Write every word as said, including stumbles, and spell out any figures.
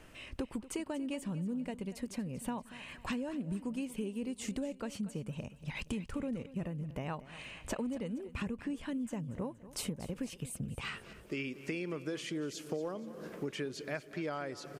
또 국제관계 전문가들을 초청해서 과연 미국이 세계를 주도할 것인지에 대해 열띤 토론을 열었는데요. 자, 오늘은 바로 그 현장으로 출발해 보시겠습니다. The theme of this year's forum, which is 에프피아이's